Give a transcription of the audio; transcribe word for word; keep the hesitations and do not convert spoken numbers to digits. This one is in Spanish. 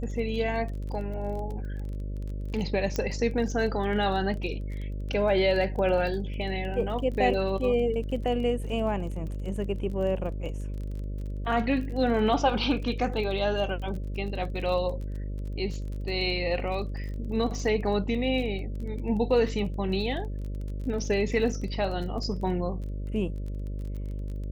sería como... Espera, estoy pensando como en una banda que, que vaya de acuerdo al género, ¿no? ¿Qué, qué Pero... tal, qué, ¿Qué tal es Evanescence? ¿Eso qué tipo de rock es? Ah, creo que, bueno, no sabría en qué categoría de rock entra, pero este rock, no sé, como tiene un poco de sinfonía, no sé si lo he escuchado, ¿no? Supongo. Sí.